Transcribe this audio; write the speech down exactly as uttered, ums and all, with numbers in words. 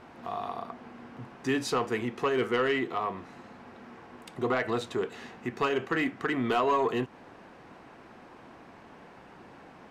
uh, did something. He played a very, um, go back and listen to it. He played a pretty, pretty mellow in